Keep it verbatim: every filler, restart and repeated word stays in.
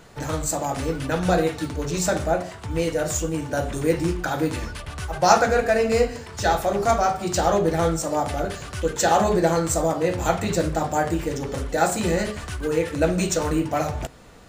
विधानसभा में नंबर एक की पोजीशन पर मेजर सुनील दत्त द्विवेदी काबिज हैं। अब बात अगर करेंगे फर्रुखाबाद की चारों विधानसभा पर, तो चारों विधानसभा में भारतीय जनता पार्टी के जो प्रत्याशी हैं वो एक लंबी चौड़ी बढ़त